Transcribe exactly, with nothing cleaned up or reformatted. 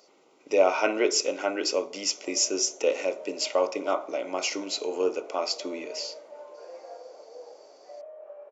There are hundreds and hundreds of these places that have been sprouting up like mushrooms over the past two years.